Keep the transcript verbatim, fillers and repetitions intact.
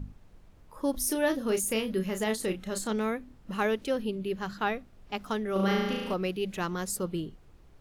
খুবছুৰট হৈছে দুহেজাৰ চৈধ্য চনৰ ভাৰতীয় হিন্দী ভাষাৰ এখন ৰোমান্টিক কমেডী ড্ৰামা ছবি।